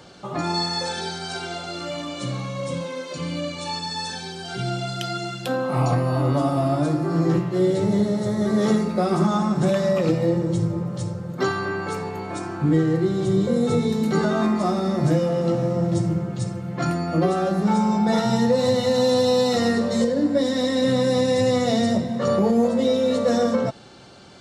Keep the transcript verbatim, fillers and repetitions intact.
आवाज दे कहाँ है मेरी जमा है, आवाज़ मेरे दिल में उम्मीद।